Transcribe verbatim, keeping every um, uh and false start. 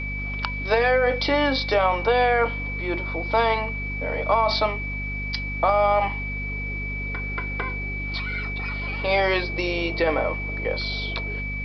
There it is down there. Beautiful thing. Very awesome. Um, here is the demo, I guess.